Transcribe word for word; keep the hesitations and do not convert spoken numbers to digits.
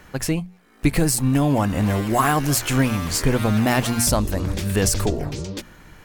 Like, see? Because no one in their wildest dreams could have imagined something this cool.